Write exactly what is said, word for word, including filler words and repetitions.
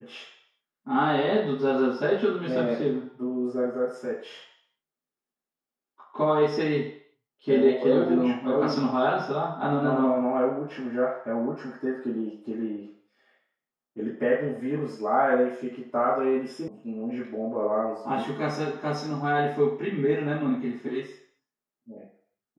Ah, é? Do zero zero sete ou do Missão É, Impossível? do zero zero sete. Qual é esse aí? Que É ele, o, que é ele é o o vilão? último. É É o o, Cassino Royale, sei lá? Ah, não, não, não, não, não. não, é o último já. É o último que teve que ele, que ele, ele pega o vírus lá, ele é infectado, aí ele se um monte de bomba lá, uns Acho que o vírus. Cassi- Cassino Royale foi o primeiro, né, mano, que ele fez.